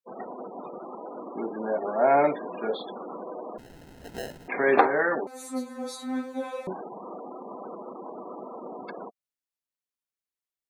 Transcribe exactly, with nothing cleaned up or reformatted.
Moving that around, just tray there.